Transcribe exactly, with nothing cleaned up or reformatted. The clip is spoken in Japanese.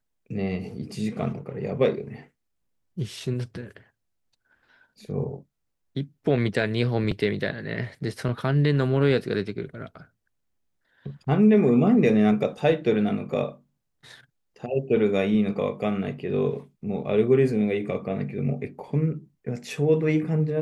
ねえ、いちじかんだからやばいよね。一瞬だったよね。そ一本見たら二本見てみたいなね。で、その関連のおもろいやつが出てくるから。う。関連もうまいんだよね。なんかタイトルなのか、タイトルがいいのかわかんないけど、もうアルゴリズムがいいかわかんないけど、もう、え、こん、いやちょうどいい感じの